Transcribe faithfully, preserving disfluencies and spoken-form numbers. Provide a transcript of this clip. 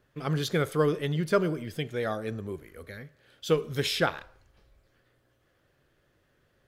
I'm just going to throw, and you tell me what you think they are in the movie, okay? So the shot.